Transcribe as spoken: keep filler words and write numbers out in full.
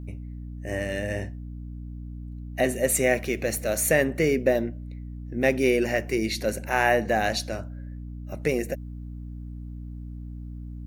Ez, ez jelképezte a szentélyben megélhetést, az áldást, a, a pénzt.